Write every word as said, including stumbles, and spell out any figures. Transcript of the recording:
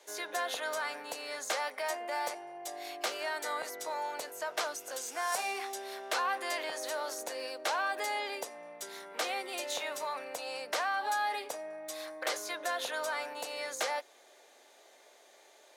Тебя желание загадай, и оно исполнится, просто знай. Падали звезды, падали, мне ничего не говори. Про себя желание загадай.